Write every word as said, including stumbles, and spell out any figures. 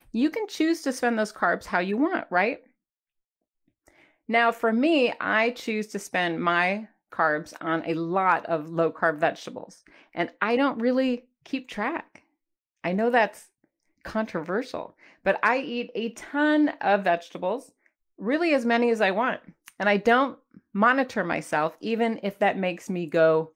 you can choose to spend those carbs how you want, right? Now, for me, I choose to spend my carbs on a lot of low-carb vegetables, and I don't really keep track. I know that's controversial, but I eat a ton of vegetables, really as many as I want, and I don't monitor myself, even if that makes me go